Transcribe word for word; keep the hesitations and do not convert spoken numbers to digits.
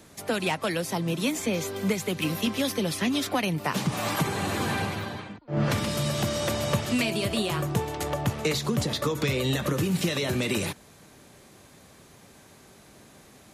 Historia con los almerienses desde principios de los años cuarenta. Mediodía. Escuchas COPE en la provincia de Almería.